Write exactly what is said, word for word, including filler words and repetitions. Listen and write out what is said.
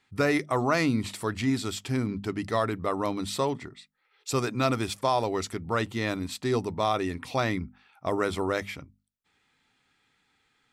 They arranged for Jesus' tomb to be guarded by Roman soldiers so that none of his followers could break in and steal the body and claim a resurrection.